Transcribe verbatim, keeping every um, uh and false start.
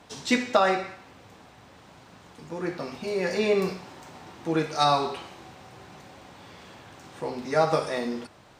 Zip tie. Put it on here in, put it out from the other end.